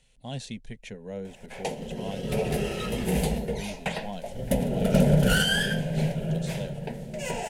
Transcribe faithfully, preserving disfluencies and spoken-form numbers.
Icy picture rose before his mind. His wife, just left.